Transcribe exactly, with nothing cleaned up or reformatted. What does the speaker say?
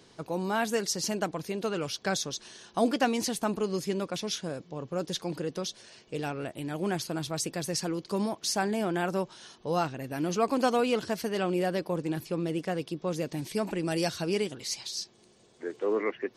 con más del sesenta por ciento de los casos, aunque también se están produciendo casos eh, por brotes concretos en, la, en algunas zonas básicas de salud como San Leonardo o Ágreda. Nos lo ha contado hoy el jefe de la Unidad de Coordinación Médica de Equipos de Atención Primaria, Javier Iglesias. De todos los que